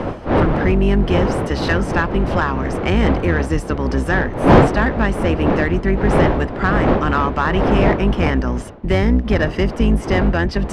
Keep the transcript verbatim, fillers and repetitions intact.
From premium gifts to show-stopping flowers and irresistible desserts, start by saving thirty-three percent with Prime on all body care and candles. Then get a fifteen stem bunch of